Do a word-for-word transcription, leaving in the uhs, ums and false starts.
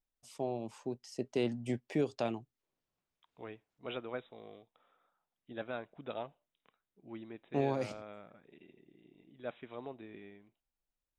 fond au foot. C'était du pur talent. Oui, moi j'adorais son. Il avait un coup de rein où il mettait. Ouais. euh, et Il a fait vraiment des,